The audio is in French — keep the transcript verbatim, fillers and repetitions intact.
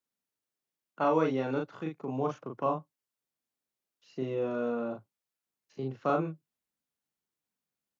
Ah ouais, il y a un autre truc que moi je peux pas, c'est, heu, c'est une femme